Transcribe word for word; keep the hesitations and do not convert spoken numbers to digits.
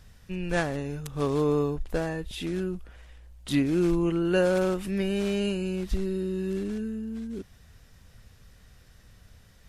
And I hope that you do love me too.